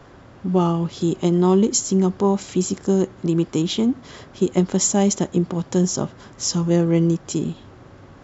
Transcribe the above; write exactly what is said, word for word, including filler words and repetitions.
While he acknowledged Singapore's physical limitations, he emphasised the importance of sovereignty.